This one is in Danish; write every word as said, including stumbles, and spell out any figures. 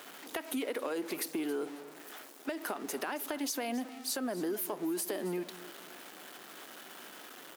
der giver et øjebliksbillede. Velkommen til dig, Freddy Svane, som er med fra hovedstaden Nuuk.